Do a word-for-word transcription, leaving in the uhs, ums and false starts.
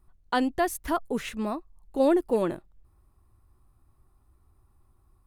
अंतस्थ ऊष्म कोण कोण।